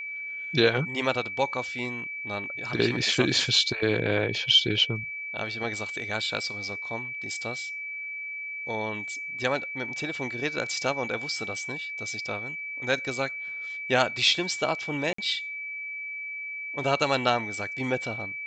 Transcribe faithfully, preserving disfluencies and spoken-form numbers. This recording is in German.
Ja, Niemand hatte Bock auf ihn. Und dann habe ich immer ich, ich gesagt, verstehe, äh, ich verstehe schon. habe ich immer gesagt, egal, scheiß drauf, er soll kommen, dies, das. Und die haben halt mit dem Telefon geredet, als ich da war, und er wusste das nicht, dass ich da bin. Und er hat gesagt, ja, die schlimmste Art von Mensch. Und da hat er meinen Namen gesagt, wie Metehan.